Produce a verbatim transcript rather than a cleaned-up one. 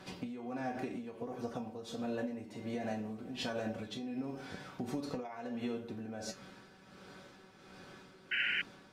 iyo wanaagga iyo quruxda ka muuqda Soomaaliland inay tabiyaan aynu insha Allah rajaynayno wufuud kale oo caalami iyo diblomaasi